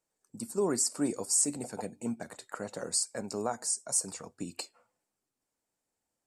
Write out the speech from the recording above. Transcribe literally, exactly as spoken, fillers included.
The floor is free of significant impact craters and lacks a central peak.